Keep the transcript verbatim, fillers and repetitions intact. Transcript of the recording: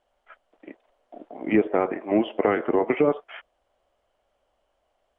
iestādīt mūsu projektu robežās.